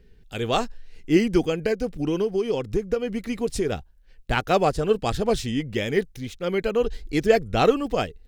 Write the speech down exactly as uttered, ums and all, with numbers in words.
আরে বাহ্! এই দোকানটায় তো পুরনো বই অর্ধেক দামে বিক্রি করছে এরা। টাকা বাঁচানোর পাশাপাশি জ্ঞানের তৃষ্ণা মেটানোর এ তো এক দারুণ উপায়।